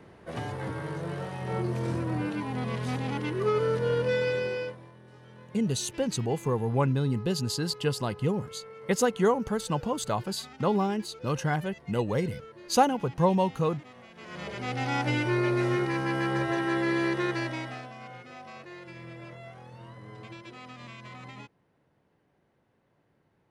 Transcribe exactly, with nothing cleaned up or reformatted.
Indispensable for over one million businesses just like yours. It's like your own personal post office. No lines, no traffic, no waiting. Sign up with promo code